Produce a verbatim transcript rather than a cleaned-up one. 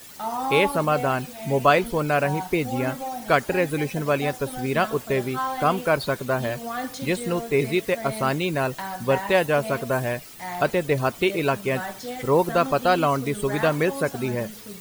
ਇਹ ਸਮਾਧਾਨ ਮੋਬਾਈਲ ਫੋਨਾਂ ਰਾਹੀਂ ਭੇਜੀਆਂ ਘੱਟ ਰੈਜ਼ੋਲਿਊਸ਼ਨ ਵਾਲੀਆਂ ਤਸਵੀਰਾਂ ਉੱਤੇ ਵੀ ਕੰਮ ਕਰ ਸਕਦਾ ਹੈ, ਜਿਸ ਨੂੰ ਤੇਜ਼ੀ ਤੇ ਆਸਾਨੀ ਨਾਲ ਵਰਤਿਆ ਜਾ ਸਕਦਾ ਹੈ ਅਤੇ ਦਿਹਾਤੀ ਇਲਾਕਿਆਂ 'ਚ ਰੋਗ ਦਾ ਪਤਾ ਲਾਉਣ ਦੀ ਸੁਵਿਧਾ ਮਿਲ ਸਕਦੀ ਹੈ।